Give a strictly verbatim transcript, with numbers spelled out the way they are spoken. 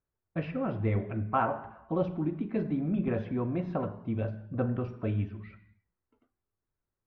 Això es deu, en part, a les polítiques d'immigració més selectives d'ambdós països.